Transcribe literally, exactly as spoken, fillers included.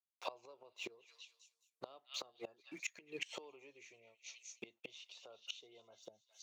Fazla batıyor. Ne yapsam yani üç günlük su orucu düşünüyorum. yetmiş iki saat bir şey yemesen.